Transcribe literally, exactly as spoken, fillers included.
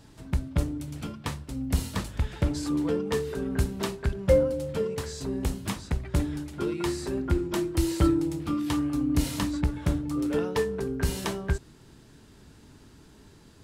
So when we found that we could not make sense, well, you said that we would still be friends, but I'll admit that I was